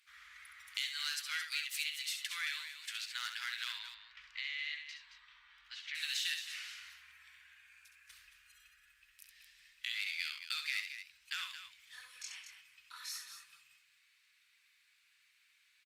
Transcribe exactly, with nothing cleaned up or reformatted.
In the last part, we defeated the tutorial, which was not hard at all. And let's return to the ship. There you go. Okay. Oh. Lower deck, Arsenal.